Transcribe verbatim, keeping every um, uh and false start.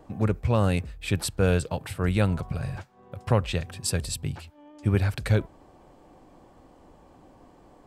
would apply should Spurs opt for a younger player, a project, so to speak, who would have to cope